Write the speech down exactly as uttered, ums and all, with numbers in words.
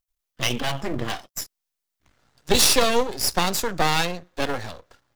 I got the guts. This show is sponsored by BetterHelp.